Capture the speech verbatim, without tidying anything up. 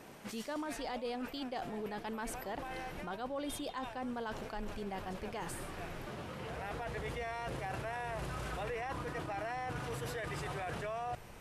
Jika masih ada yang tidak menggunakan masker, maka polisi akan melakukan tindakan tegas. Kenapa demikian? Karena melihat penyebaran khususnya di Sidoarjo,